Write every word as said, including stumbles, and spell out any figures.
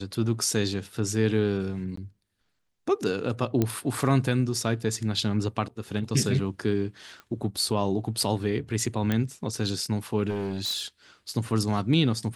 Tudo o que seja fazer. hum, pronto, a pa- o, o front-end do site é assim que nós chamamos a parte da frente, ou Sim, seja, sim. o que o, que o pessoal, o que o pessoal vê, principalmente. Ou seja, se não fores, se não fores um admin ou se não